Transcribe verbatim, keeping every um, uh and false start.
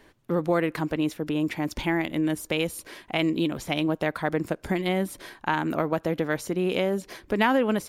rewarded companies for being transparent in this space and, you know, saying what their carbon footprint is um, or what their diversity is. But now they want to